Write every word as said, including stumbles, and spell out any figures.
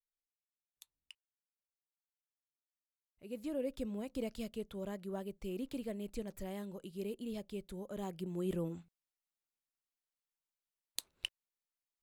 Gĩthiũrũrĩ kĩmwe kĩrĩa kĩhakĩtwo rangi wa gĩtĩri kĩriganĩtio na triangle igĩrĩ iria ihakĩtwo rangi mũirũ.